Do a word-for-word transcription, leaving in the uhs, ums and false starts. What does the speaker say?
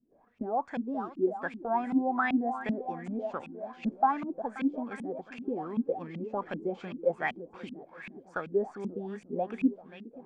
Delta V is the final minus the initial. The final position is at Q, the initial position is at P. So this will be negative